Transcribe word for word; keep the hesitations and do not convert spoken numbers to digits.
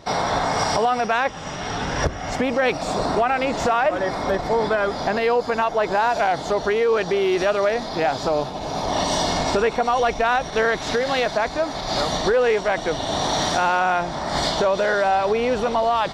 Along the back, speed brakes, one on each side. Oh, they, they fold out. And they open up like that. Uh, so for you, it'd be the other way. Yeah, so, so they come out like that. They're extremely effective, yep. Really effective. Uh, so they're, uh, we use them a lot.